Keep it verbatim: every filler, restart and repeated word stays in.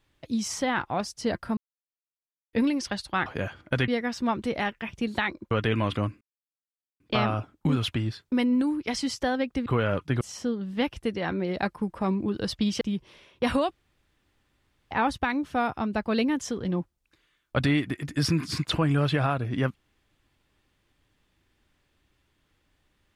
især også til at komme yndlingsrestaurant. Oh, ja. Er det virker som om, det er rigtig langt. Det var delt også godt. Bare ja. ud og spise. Men nu, jeg synes stadigvæk, det vil jeg, det kunne... sidde væk, det der med at kunne komme ud og spise. Jeg håber, jeg er også bange for, om der går længere tid endnu. Og det, det, det sådan, sådan tror jeg egentlig også, jeg har det. Jeg